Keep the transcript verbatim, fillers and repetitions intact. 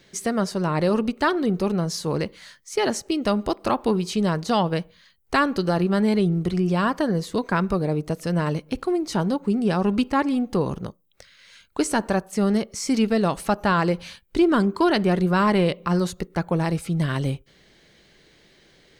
Il sistema solare, orbitando intorno al Sole, si era spinta un po' troppo vicina a Giove, tanto da rimanere imbrigliata nel suo campo gravitazionale e cominciando quindi a orbitargli intorno. Questa attrazione si rivelò fatale prima ancora di arrivare allo spettacolare finale.